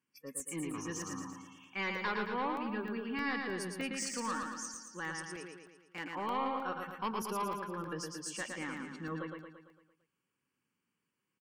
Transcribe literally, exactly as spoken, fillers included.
that's in existence. And out of all, you know, we had those big storms last week, and all of, almost all of Columbus was shut down. There's no like